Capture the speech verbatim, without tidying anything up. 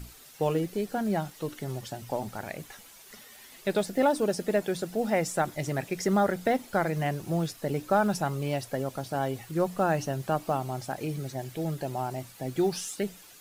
politiikan ja tutkimuksen konkareita. Ja tuossa tilaisuudessa pidetyissä puheissa esimerkiksi Mauri Pekkarinen muisteli kansanmiestä, joka sai jokaisen tapaamansa ihmisen tuntemaan, että Jussi